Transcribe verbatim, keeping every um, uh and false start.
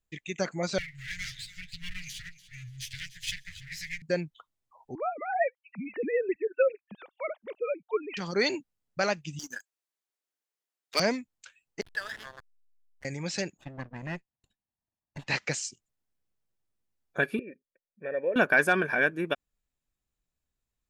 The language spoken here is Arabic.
شركتك مثلا معينه او سافرت بره واشتغلت فيها واشتغلت في شركه كويسه جدا اللي تقدر تسافرك مثلا كل شهرين بلد جديده، فاهم؟ انت واحد يعني مثلا في الاربعينات انت هتكسل. اكيد، ما انا بقول لك عايز اعمل الحاجات دي بقى.